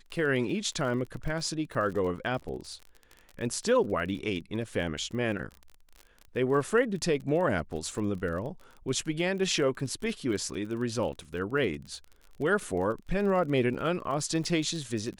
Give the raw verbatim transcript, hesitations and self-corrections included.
carrying each time a capacity cargo of apples. And still Whitey ate in a famished manner. They were afraid to take more apples from the barrel, which began to show conspicuously the result of their raids. Wherefore, Penrod made an unostentatious visit